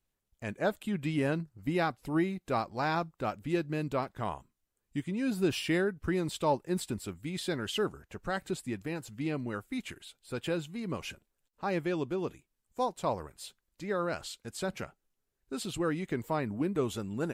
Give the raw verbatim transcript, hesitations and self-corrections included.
and F Q D N v app three dot lab dot v admin dot com. You can use this shared pre-installed instance of vCenter Server to practice the advanced VMware features such as vMotion, high availability, fault tolerance, D R S, et cetera. This is where you can find Windows and Linux